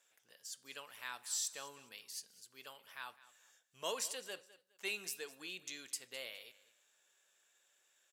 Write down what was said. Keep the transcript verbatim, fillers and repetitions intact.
this. We don't have stonemasons. We don't have most of the things that we do today